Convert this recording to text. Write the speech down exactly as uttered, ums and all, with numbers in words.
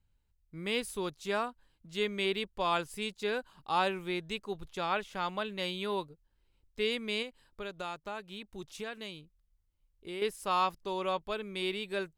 में सोचेआ जे मेरी पालसी च आयुर्वेदिक उपचार शामल नेईं होग ते में प्रदाता गी पुच्छेआ नेईं। एह् साफ तौरा पर मेरी गलती ही।